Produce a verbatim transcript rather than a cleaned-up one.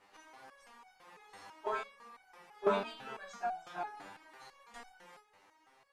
Hoy, hoy